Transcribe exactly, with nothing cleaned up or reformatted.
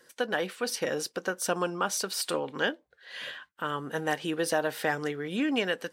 the knife was his, but that someone must have stolen it, um, and that he was at a family reunion at the